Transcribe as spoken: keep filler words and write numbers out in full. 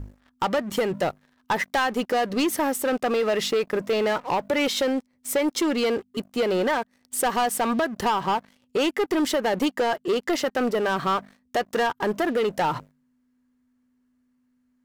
अबध्यन्त। अष्टाधिकद्विसहस्रतमे वर्षे कृतेन operation Centurion इत्यनेन सह सम्बद्धाः एकत्रिंशदधिक एकशतं जनाः तत्र अन्तर्गणिताः।